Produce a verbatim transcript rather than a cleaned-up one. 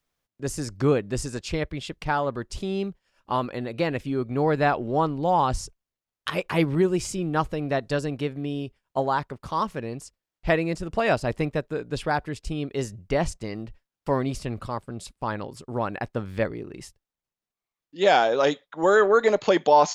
This is good. This is a championship caliber team. Um, and again, if you ignore that one loss, I, I really see nothing that doesn't give me a lack of confidence heading into the playoffs. I think that the, this Raptors team is destined for an Eastern Conference Finals run at the very least. Yeah, like we're we're gonna play Boston